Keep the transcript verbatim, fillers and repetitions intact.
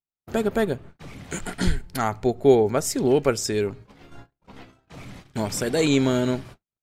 Pega, pega. Ah, Poco, vacilou, parceiro. Ó, sai daí, mano.